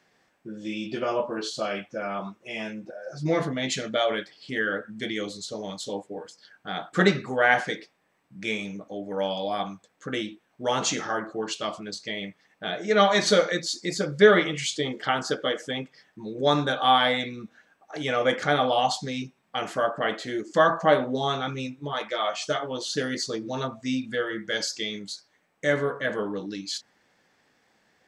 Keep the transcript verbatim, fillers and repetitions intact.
the developer's site, um, and uh, there's more information about it here, videos and so on and so forth. Uh, pretty graphic game overall. Um, pretty raunchy, hardcore stuff in this game. Uh, you know, it's a it's it's a very interesting concept. I think one that I'm, you know, they kind of lost me on Far Cry two. Far Cry one. I mean, my gosh, that was seriously one of the very best games ever ever released.